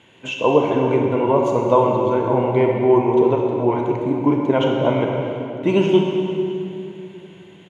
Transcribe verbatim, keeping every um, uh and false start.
الشوط الاول حلو جدا وضغط سان داونز وزي اهو جايب جول وتقدر ومحتاج تجيب الجول التاني عشان تامن. تيجي الشوط